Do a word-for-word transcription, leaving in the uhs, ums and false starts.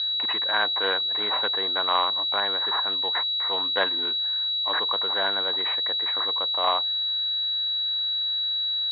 Kicsit át részleteiben a, a Privacy Sandbox-on belül azokat az elnevezéseket és azokat a